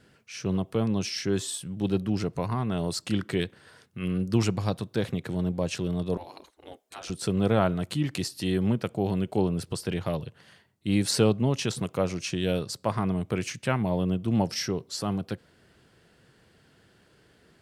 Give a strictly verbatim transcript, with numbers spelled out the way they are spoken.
що, напевно, щось буде дуже погане, оскільки дуже багато техніки вони бачили на дорогах. Ну, кажуть, це нереальна кількість, і ми такого ніколи не спостерігали. І все одно, чесно кажучи, я з поганими перечуттями, але не думав, що саме так